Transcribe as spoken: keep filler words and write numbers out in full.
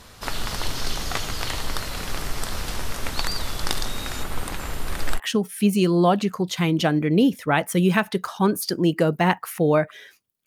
Actual physiological change underneath, right? So you have to constantly go back for